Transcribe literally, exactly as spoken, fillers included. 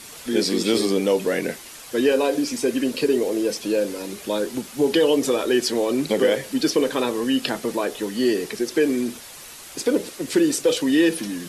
This was this was a no-brainer. But yeah, like Lucy said, you've been killing it on E S P N, man. Like, we'll, we'll get on to that later on. Okay. We just want to kind of have a recap of like your year, because it's been it's been a pretty special year for you.